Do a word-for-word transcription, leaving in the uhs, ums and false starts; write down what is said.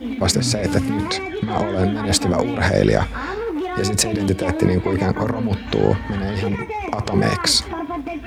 vasta se, että nyt mä olen menestyvä urheilija. Ja sitten se identiteetti niin kuin ikään kuin romuttuu, menee ihan atomeiksi.